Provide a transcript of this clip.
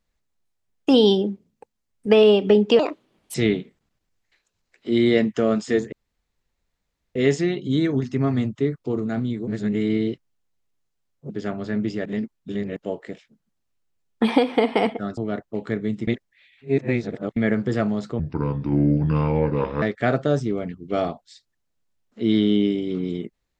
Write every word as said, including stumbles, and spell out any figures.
Sí, de veintiuno. Sí. Y entonces, ese y últimamente por un amigo me soné- empezamos a enviciar en, en el póker. Empezamos a jugar póker veinte Primero empezamos comprando una baraja de cartas y bueno, jugábamos.